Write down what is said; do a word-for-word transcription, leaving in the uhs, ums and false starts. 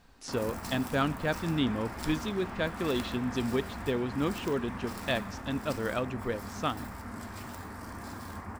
So, and found Captain Nemo busy with calculations in which there was no shortage of x and other algebraic signs.